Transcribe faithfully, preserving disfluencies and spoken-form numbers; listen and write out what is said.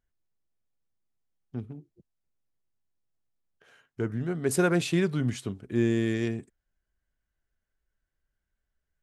Hı hı. Ya bilmiyorum. Mesela ben şeyi de duymuştum. Ee,